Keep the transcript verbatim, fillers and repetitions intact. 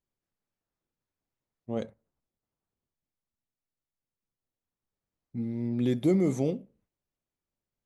Ouais. Hmm, les deux me vont.